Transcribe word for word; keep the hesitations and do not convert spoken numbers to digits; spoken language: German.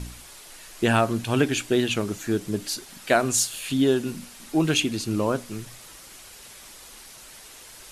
Wir haben tolle Gespräche schon geführt mit ganz vielen unterschiedlichen Leuten.